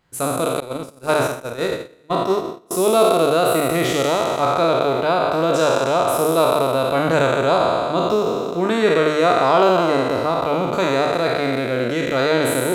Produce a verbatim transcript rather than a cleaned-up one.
ಸಂಪರ್ಕವನ್ನು ಸುಧಾರಿಸುತ್ತದೆ ಮತ್ತು ಸೋಲಾಪುರದ ಸಿದ್ದೇಶ್ವರ, ಅಕ್ಕಲಕೋಟ, ತುಳಜಾಪುರ, ಸೊಲ್ಲಾಪುರದ ಪಂಢರಪುರ ಮತ್ತು ಪುಣೆಯ ಬಳಿಯ ಆಳಂದಿಯಂತಹ ಪ್ರಮುಖ ಯಾತ್ರಾ ಕೇಂದ್ರಗಳಿಗೆ ಪ್ರಯಾಣಿಸಲು